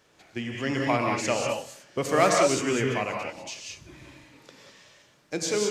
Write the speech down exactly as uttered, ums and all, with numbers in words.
that you bring upon yourself. But for us, it was really a product launch. And so